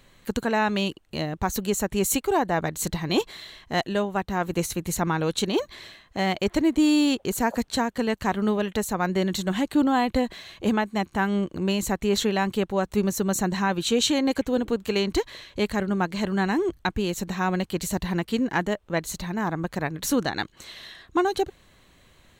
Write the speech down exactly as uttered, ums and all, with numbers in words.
එකතු කළා මේ පසුගිය සතියේ සිකුරාදා වැඩසටහනේ ලෝ වටා විදේශ විති සමාලෝචනයෙන් එතනදී සාකච්ඡා කළ කරුණු වලට සවන් දෙන්නට නොහැකි වුණු අයට එහෙමත් නැත්නම් මේ සතියේ ශ්‍රී ලාංකේය පුවත් විමසුම සඳහා විශේෂයෙන් එකතු වන පුද්ගලයන්ට ඒ කරුණු මගහැරුණා නම් අපි ඒ සඳහා වන කෙටි සටහනකින් අද වැඩසටහන ආරම්භ කරන්නට සූදානම්. මනෝජ